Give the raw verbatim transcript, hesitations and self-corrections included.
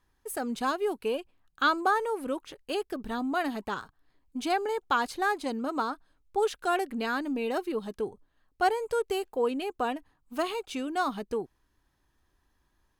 સમજાવ્યું કે આંબાનું વૃક્ષ એક બ્રાહ્મણ હતા, જેમણે પાછલા જન્મમાં પુષ્કળ જ્ઞાન મેળવ્યું હતું, પરંતુ તે કોઈને પણ વહેંચ્યું ન હતું.